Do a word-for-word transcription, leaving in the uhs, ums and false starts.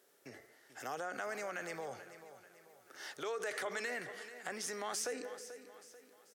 And I don't know anyone anymore. Lord, they're coming in, and he's in my seat.